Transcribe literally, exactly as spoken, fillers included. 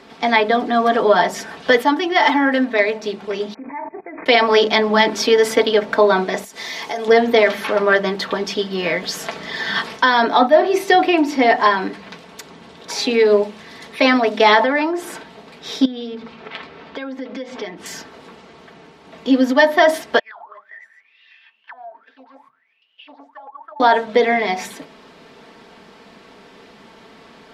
and I don't know what it was, but something that hurt him very deeply. He packed up his family and went to the city of Columbus and lived there for more than twenty years. Um, although he still came to um, to family gatherings, he there was a distance. He was with us, but not with us. Um, he, just, he just dealt with a lot of bitterness